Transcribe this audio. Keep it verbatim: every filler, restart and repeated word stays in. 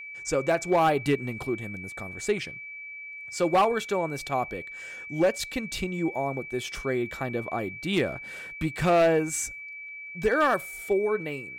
So that's why I didn't include him in this conversation. So while we're still on this topic, let's continue on with this trade kind of idea, because there are four names